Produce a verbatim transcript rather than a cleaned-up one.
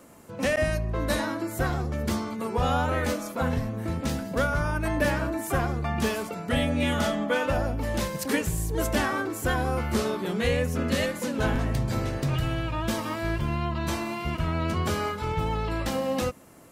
Heading down south, the water is fine. Running down south, best bring your umbrella. It's Christmas down south of your Mason-Dixon line.